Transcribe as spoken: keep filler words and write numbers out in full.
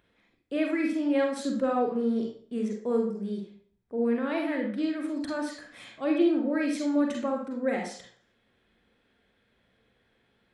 Everything else about me is ugly. But when I had a beautiful tusk, I didn't worry so much about the rest.